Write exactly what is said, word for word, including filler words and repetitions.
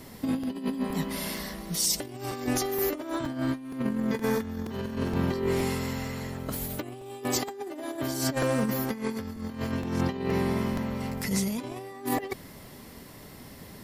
I'm scared to fall in love, afraid to love so fast, 'cause